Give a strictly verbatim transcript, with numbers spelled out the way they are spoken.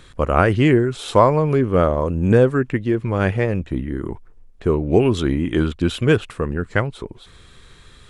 But I here solemnly vow never to give my hand to you till Wolsey is dismissed from your councils."